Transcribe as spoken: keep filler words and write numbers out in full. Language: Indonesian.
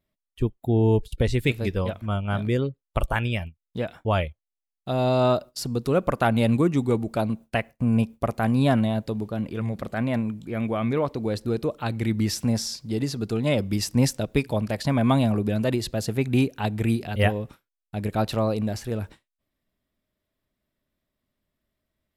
cukup spesifik Spesifik, gitu, ya, mengambil ya. pertanian. Ya. Why? Uh, sebetulnya pertanian gue juga bukan teknik pertanian ya, atau bukan ilmu pertanian. Yang gue ambil waktu gue S dua itu agribisnis. Jadi sebetulnya ya bisnis, tapi konteksnya memang yang lu bilang tadi spesifik di agri atau yeah. agricultural industry lah.